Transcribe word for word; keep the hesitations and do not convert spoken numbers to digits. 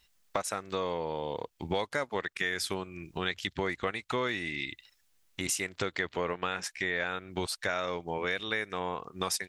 pasando Boca porque es un, un equipo icónico y, y siento que por más que han buscado moverle, no, no se